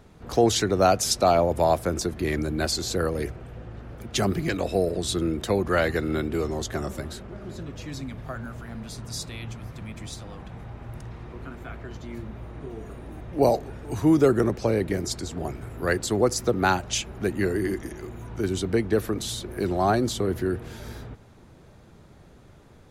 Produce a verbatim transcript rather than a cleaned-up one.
closer to that style of offensive game than necessarily jumping into holes and toe dragging and doing those kind of things. What goes into choosing a partner for him just at the stage with Dimitri still out? What kind of factors do you go over? Well, who they're going to play against is one, right? So what's the match that you're... There's a big difference in line, so if you're